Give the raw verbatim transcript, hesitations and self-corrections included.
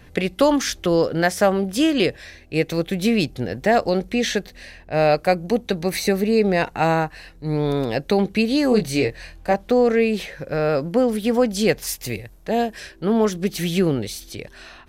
При том, что на самом деле, и это вот удивительно, да, он пишет э, как будто бы все время о, э, о том периоде, который э, был в его детстве, да, ну, может быть, в юности.